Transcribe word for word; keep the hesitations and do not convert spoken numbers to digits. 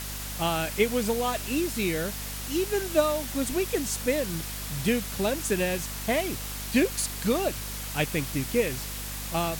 Uh, it was a lot easier, even though, because we can spin Duke Clemson as, hey, Duke's good. I think Duke is. Uh,